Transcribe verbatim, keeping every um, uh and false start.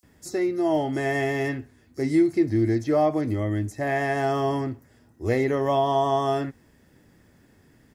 Say no, man, but you can do the job when you're in town later on.